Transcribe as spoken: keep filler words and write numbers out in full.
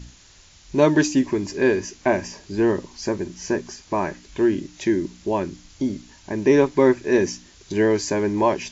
Number sequence is S zero seven six five three two one E, and date of birth is zero seven March